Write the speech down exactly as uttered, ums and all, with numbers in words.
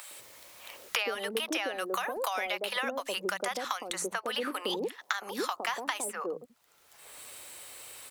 তেওঁলোকে তেওঁলোকৰ কৰ দাখিলৰ অভিজ্ঞতাত সন্তুষ্ট বুলি শুনি আমি সকাহ পাইছো।